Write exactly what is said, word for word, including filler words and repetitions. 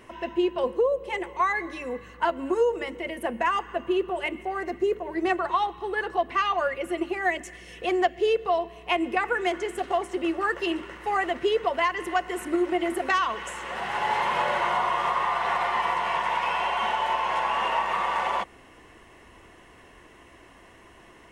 The people. Who can argue a movement that is about the people and for the people? Remember, all political power is inherent in the people, and government is supposed to be working for the people. That is what this movement is about.